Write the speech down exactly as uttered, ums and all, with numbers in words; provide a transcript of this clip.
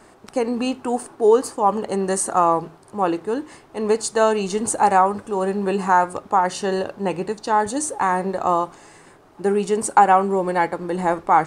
can be two poles formed in this uh, molecule, in which the regions around chlorine will have partial negative charges and uh, the regions around bromine atom will have partial